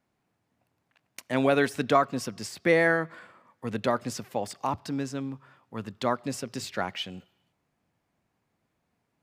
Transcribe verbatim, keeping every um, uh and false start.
And whether it's the darkness of despair or the darkness of false optimism or the darkness of distraction,